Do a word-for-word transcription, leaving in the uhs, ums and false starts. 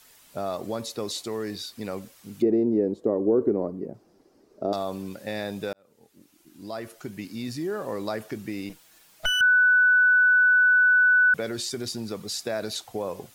uh, once those stories, you know, get in you and start working on you. Um, and uh, life could be easier, or life could be better citizens of a status quo.